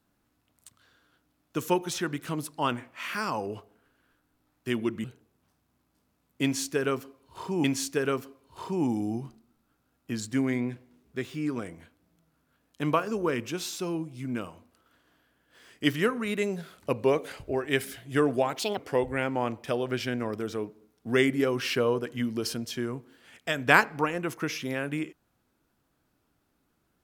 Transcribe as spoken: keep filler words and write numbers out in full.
The focus here becomes on how they would be instead of who, instead of who is doing the healing. And by the way, just so you know, if you're reading a book or if you're watching a program on television or there's a radio show that you listen to, and that brand of Christianity